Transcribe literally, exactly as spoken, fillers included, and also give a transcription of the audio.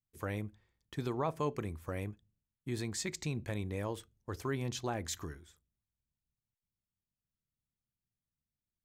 frame to the rough opening frame using sixteen penny nails or three inch lag screws.